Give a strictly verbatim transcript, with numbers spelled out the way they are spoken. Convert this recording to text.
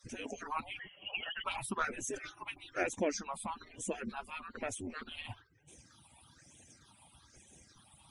توی قرآنی بحث و بررسی قرار بدیم و از کارشناسان و صاحب نظران مسئولان